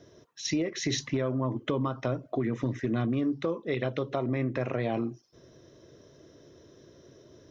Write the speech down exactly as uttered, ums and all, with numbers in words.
Sí existía un autómata cuyo funcionamiento era totalmente real.